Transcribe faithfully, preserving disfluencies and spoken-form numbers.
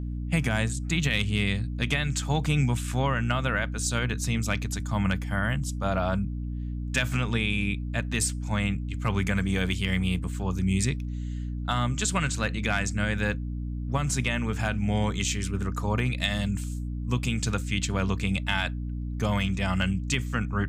Hey guys, D J here, again talking before another episode. It seems like it's a common occurrence, but uh, definitely at this point you're probably going to be overhearing me before the music. Um, just wanted to let you guys know that once again we've had more issues with recording, and f- looking to the future we're looking at going down a different route